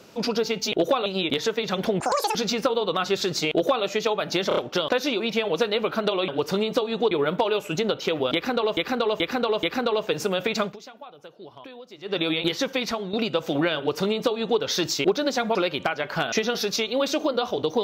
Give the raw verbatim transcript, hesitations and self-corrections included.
付出这些记，我换了意义也是非常痛苦。时期遭到的那些事情，我换了血小板减少症。但是有一天，我在 Naver 看到了我曾经遭遇过有人爆料赎金的贴文，也看到了，也看到了，也看到了，也看到了粉丝们非常不像话的在护航。对我姐姐的留言也是非常无理的否认我曾经遭遇过的事情。我真的想跑出来给大家看。学生时期因为是混得好的混。